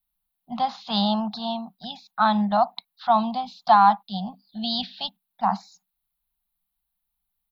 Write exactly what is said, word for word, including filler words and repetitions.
The same game is unlocked from the start in Wii Fit Plus.